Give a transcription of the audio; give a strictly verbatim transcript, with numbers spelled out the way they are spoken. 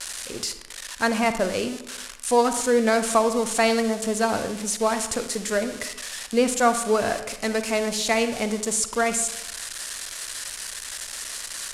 eight. Unhappily, for through no fault or failing of his own, his wife took to drink, left off work, and became a shame and a disgrace